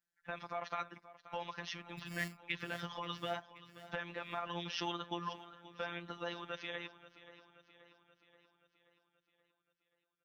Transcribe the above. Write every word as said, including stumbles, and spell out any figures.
فاهم فتعرف تعدل. هو ما كانش بيديهم في الباك، جه في الاخر خالص بقى فاهم جمع لهم الشغل ده كله. فاهم انت ازاي؟ وده في عيب.